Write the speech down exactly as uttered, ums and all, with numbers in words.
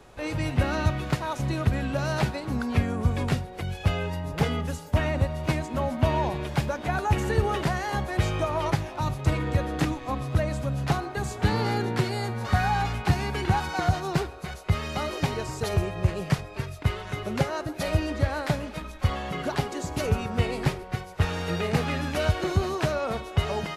Baby love, I'll still be loving you. When this planet is no more, the galaxy will have in store. I'll take you to a place with understanding. Oh, baby love, oh, you saved me. The love and danger God just gave me. Baby love, oh.